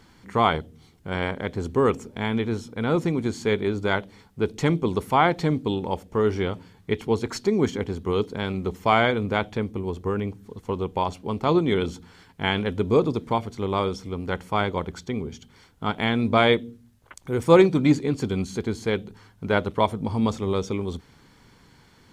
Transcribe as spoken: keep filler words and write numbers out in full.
tribe uh, at his birth. And it is another thing which is said is that the temple, the fire temple of Persia, it was extinguished at his birth, and the fire in that temple was burning for the past one thousand years. And at the birth of the Prophet ﷺ, that fire got extinguished. Uh, and by referring to these incidents, it is said that the Prophet Muhammad ﷺ was